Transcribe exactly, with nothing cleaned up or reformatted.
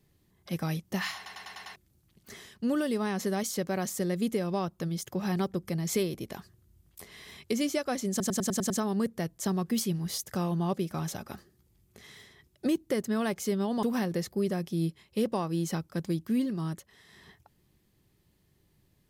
ega aitäh. Mul oli vaja seda asja pärast selle video vaatamist kohe natukene seedida. Ja siis jagasin sama mõtet, sama küsimust ka oma abikaasaga. Mitte, et me oleksime oma suheldes kuidagi ebaviisakad või külmad,